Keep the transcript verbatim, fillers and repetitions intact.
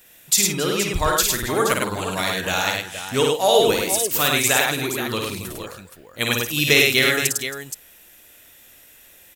two million parts for your number one ride or die, you'll always find exactly what you're looking for. And with eBay Guarantee,